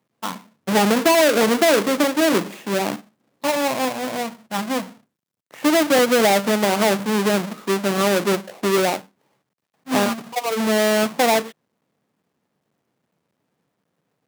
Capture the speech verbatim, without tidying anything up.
啊，我们在我们在我就在这里吃啊，哦哦哦哦哦，然后吃的时候就来说嘛，然后我心里就很不舒服，然后我就哭了，然后呢，后来。